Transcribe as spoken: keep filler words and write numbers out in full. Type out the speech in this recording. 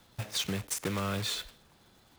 Smith's demise.